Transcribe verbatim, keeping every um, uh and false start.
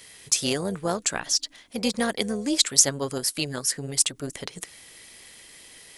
teal and well-dressed, and did not in the least resemble those females whom Mister Booth had hitherto